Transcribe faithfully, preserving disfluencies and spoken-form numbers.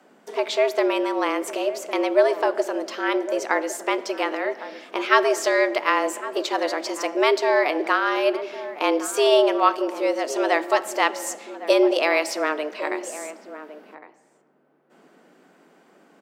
Pictures, they're mainly landscapes, and they really focus on the time that these artists spent together and how they served as each other's artistic mentor and guide, and seeing and walking through the, some of their footsteps in the area surrounding Paris.